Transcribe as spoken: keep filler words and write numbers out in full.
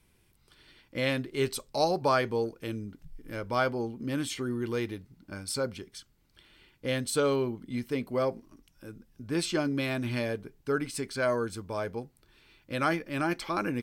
And it's all Bible and uh, Bible ministry-related uh, subjects. And so you think, well, uh, this young man had thirty-six hours of Bible, and I and I taught an